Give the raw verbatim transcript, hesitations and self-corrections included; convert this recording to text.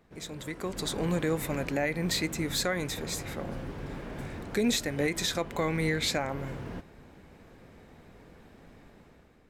Is ontwikkeld als onderdeel van het Leiden City of Science Festival. Kunst en wetenschap komen hier samen.